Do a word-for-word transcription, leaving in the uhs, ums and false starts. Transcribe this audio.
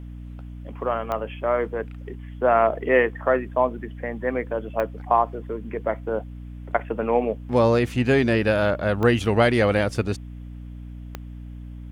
and put on another show. But it's uh, yeah, it's crazy times with this pandemic. I just hope it passes so we can get back to back to the normal. Well, if you do need a, a regional radio announcer to